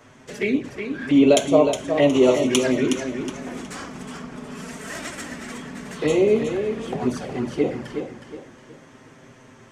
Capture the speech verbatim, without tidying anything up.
See, the laptop and the L C D T V. Okay, one second here.